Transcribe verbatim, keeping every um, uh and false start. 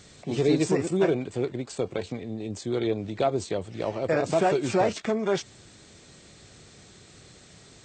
Ich rede von früheren Kriegsverbrechen in, in Syrien, die gab es ja, die auch Ersatz äh, vielleicht, vielleicht können wir